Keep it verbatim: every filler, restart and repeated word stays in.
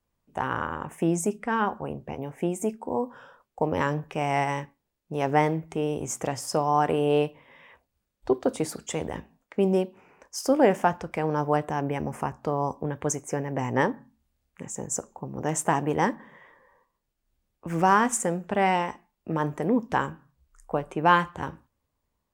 fisica o impegno fisico, come anche gli eventi, gli stressori, tutto ci succede. Quindi solo il fatto che una volta abbiamo fatto una posizione bene, nel senso comoda e stabile, va sempre mantenuta, coltivata.